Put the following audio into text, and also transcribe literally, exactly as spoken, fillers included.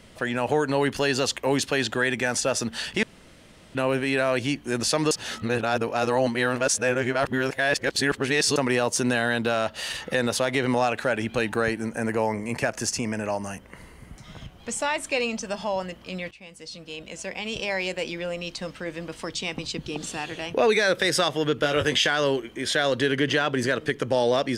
For you know, Horton always plays us, always plays great against us, and he. No, you know, he some of this either either home here invest they really guys somebody else in there, and uh, and so I give him a lot of credit. He played great in, in the goal and kept his team in it all night. Besides getting into the hole in, the, in your transition game, is there any area that you really need to improve in before championship game Saturday? Well, we got to face off a little bit better. I think Shiloh Shiloh did a good job, but he's got to pick the ball up. He's